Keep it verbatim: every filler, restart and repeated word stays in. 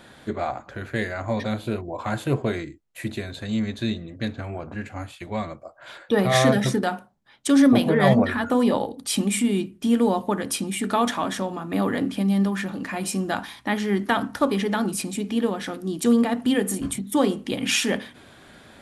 对吧？颓废，然后但是我还是会去健身，因为这已经变成我的日常习惯了吧。对，是的，它是的，就是不每个会让我，人他都有情绪低落或者情绪高潮的时候嘛，没有人天天都是很开心的。但是当，特别是当你情绪低落的时候，你就应该逼着自己去做一点事，